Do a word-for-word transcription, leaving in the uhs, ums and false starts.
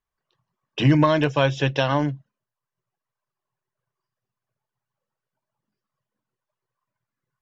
Do you mind if I sit down?